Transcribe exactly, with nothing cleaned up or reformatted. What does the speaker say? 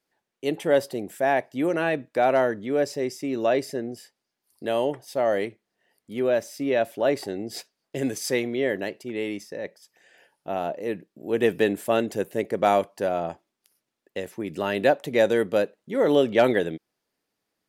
Interesting fact, you and I got our U S A C license, no, sorry, U S C F license in the same year, nineteen eighty-six. Uh, it would have been fun to think about uh, if we'd lined up together, but you were a little younger than me.